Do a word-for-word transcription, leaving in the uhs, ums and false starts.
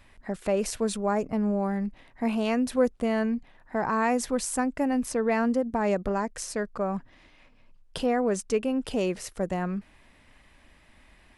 Her face was white and worn, her hands were thin, her eyes were sunken and surrounded by a black circle. Care was digging caves for them.